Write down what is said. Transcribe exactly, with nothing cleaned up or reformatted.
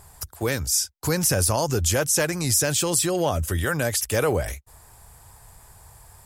Quince. Quince has all the jet-setting essentials you'll want for your next getaway.